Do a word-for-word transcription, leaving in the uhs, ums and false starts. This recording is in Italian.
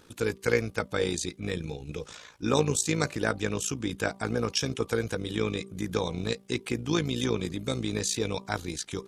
oltre trenta paesi nel mondo. L'ONU stima che le abbiano subita almeno centotrenta milioni di donne e che due milioni di bambine siano a rischio